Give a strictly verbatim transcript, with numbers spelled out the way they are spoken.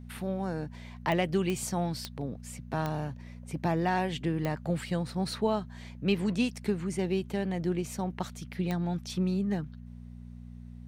fond, euh, à l'adolescence, bon, c'est pas, c'est pas l'âge de la confiance en soi, mais vous dites que vous avez été un adolescent particulièrement timide.